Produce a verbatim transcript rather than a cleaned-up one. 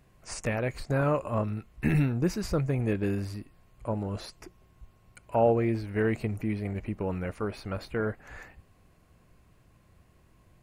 statics now. Um, this is something that is almost always very confusing to people in their first semester.